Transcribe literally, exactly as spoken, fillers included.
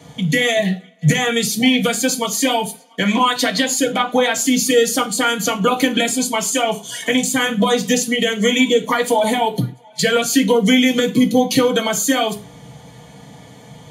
There, damn, it's me versus myself. In March, I just sit back where I see says sometimes I'm blocking blessings myself. Anytime boys diss me, then really they cry for help. Jealousy go really make people kill them myself.